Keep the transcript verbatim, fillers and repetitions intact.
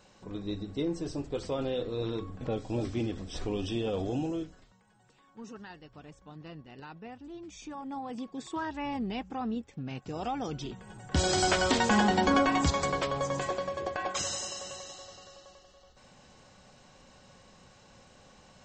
Creditențe sunt persoane care cunosc bine psihologia omului. Un jurnal de corespondent de la Berlin și o nouă zi cu soare ne promit meteorologii.